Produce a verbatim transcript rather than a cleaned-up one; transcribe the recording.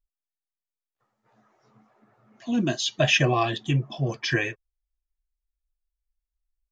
Clement specialised in portrait.